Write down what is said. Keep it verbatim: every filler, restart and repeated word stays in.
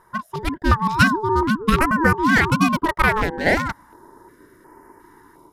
சிவனுக்காக நரம்பு வழியா அன்னதானம் கொடுக்குறாங்க.